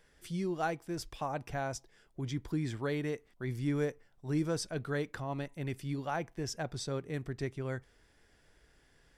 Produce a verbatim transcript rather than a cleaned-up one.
If you like this podcast, would you please rate it, review it, leave us a great comment. And if you like this episode in particular,